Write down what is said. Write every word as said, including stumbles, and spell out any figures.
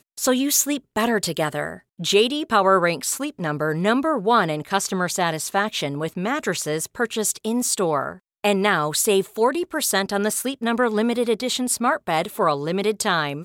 so you sleep better together. J D Power ranks Sleep Number number one in customer satisfaction with mattresses purchased in-store. And now save forty percent on the Sleep Number Limited Edition Smart Bed for a limited time.